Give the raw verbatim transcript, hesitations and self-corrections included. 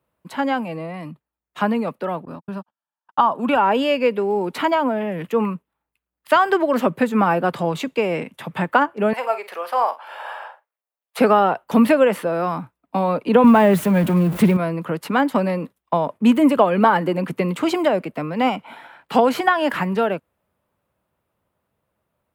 찬양에는 반응이 없더라고요. 그래서 아 우리 아이에게도 찬양을 좀 사운드북으로 접해주면 아이가 더 쉽게 접할까? 이런 생각이 들어서 제가 검색을 했어요. 어, 이런 말씀을 좀 드리면 그렇지만 저는 어, 믿은 지가 얼마 안 되는 그때는 초심자였기 때문에 더 신앙이 간절했고